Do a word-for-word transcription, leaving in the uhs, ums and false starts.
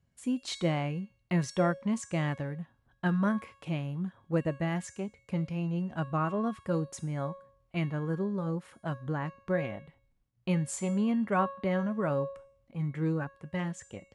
Each day, as darkness gathered, a monk came with a basket containing a bottle of goat's milk and a little loaf of black bread, and Simeon dropped down a rope and drew up the basket.